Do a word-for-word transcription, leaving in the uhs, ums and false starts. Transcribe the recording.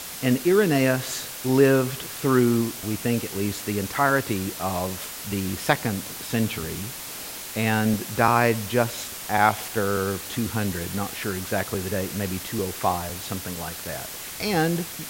And Irenaeus lived through, we think at least, the entirety of the second century and died just after two hundred, not sure exactly the date, maybe two oh five, something like that. And